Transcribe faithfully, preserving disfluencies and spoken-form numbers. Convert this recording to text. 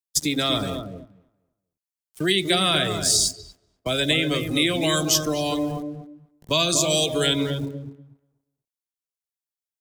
sixty-nine. Three guys by the name of Neil Armstrong, Buzz Aldrin,